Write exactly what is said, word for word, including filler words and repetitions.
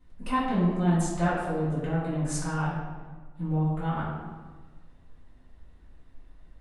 The captain glanced doubtfully at the darkening sky and walked on.